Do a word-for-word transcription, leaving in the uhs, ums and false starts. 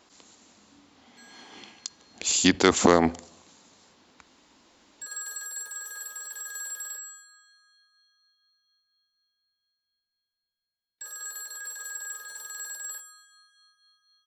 хит эф эм.